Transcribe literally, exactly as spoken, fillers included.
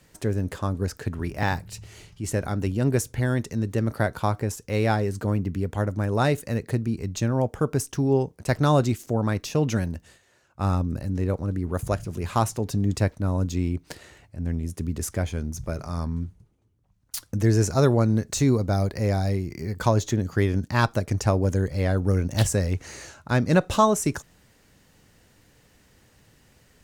faster than Congress could react. He said, I'm the youngest parent in the Democrat caucus. A I is going to be a part of my life, and it could be a general purpose tool, technology for my children. Um, and they don't want to be reflectively hostile to new technology, and there needs to be discussions. But um, there's this other one, too, about A I. A college student created an app that can tell whether A I wrote an essay. I'm in a policy class.